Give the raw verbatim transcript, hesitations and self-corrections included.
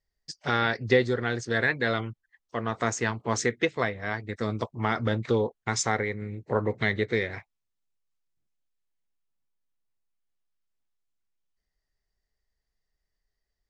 Eee, jadi jurnalis sebenarnya dalam konotasi yang positif lah ya gitu untuk ma bantu nasarin produknya gitu ya?